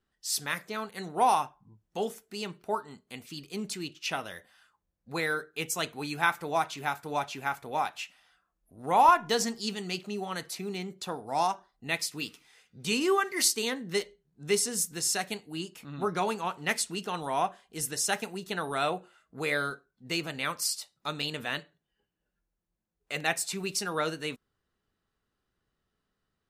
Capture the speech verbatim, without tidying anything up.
SmackDown and Raw both be important and feed into each other, where it's like, well, you have to watch, you have to watch, you have to watch. Raw doesn't even make me want to tune in to Raw next week. Do you understand that this is the second week mm-hmm. we're going on? Next week on Raw is the second week in a row where they've announced a main event. And that's two weeks in a row that they've